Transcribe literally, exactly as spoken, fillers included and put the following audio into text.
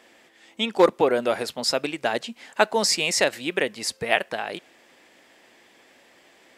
Incorporando a responsabilidade, a consciência vibra, desperta e